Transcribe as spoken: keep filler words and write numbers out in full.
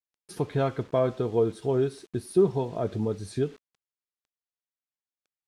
Verkehr gebaute Rolls-Royce ist so hochautomatisiert.